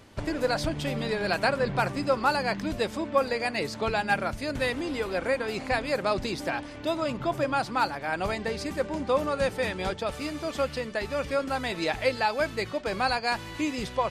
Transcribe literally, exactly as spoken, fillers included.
A partir de las ocho y media de la tarde, el partido Málaga Club de Fútbol Leganés, con la narración de Emilio Guerrero y Javier Bautista. Todo en Cope Más Málaga, noventa y siete punto uno de F M, ochocientos ochenta y dos de onda media, en la web de Cope Málaga y disponible.